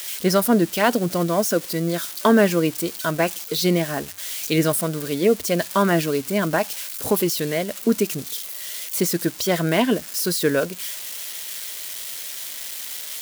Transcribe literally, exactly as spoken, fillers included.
Les enfants de cadres ont tendance à obtenir en majorité un bac général et les enfants d'ouvriers obtiennent en majorité un bac professionnel ou technique. C'est ce que Pierre Merle, sociologue,